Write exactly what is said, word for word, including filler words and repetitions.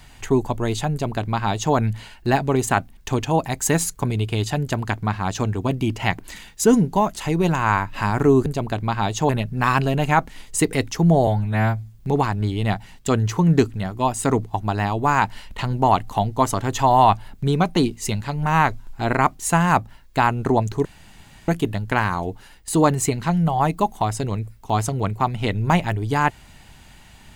True Corporation จำกัดมหาชนและบริษัท Total Access Communication จำกัดมหาชนหรือว่า ดี ที เอ ซี ซึ่งก็ใช้เวลาหารือกันจำกัดมหาชนเนี่ยนานเลยนะครับสิบเอ็ดชั่วโมงนะเมื่อวานนี้เนี่ยจนช่วงดึกเนี่ยก็สรุปออกมาแล้วว่าทางบอร์ดของกสทช.มีมติเสียงข้างมากรับทราบการรวมธุรกิจดังกล่าวส่วนเสียงข้างน้อยก็ขอสนวนขอสงวนความเห็นไม่อนุญาต